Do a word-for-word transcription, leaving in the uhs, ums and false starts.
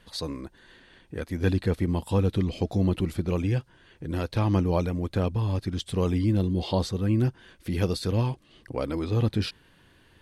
يأتي ذلك فيما قالت الحكومة الفيدرالية إنها تعمل على متابعة الأستراليين المحاصرين في هذا الصراع، وأن وزارة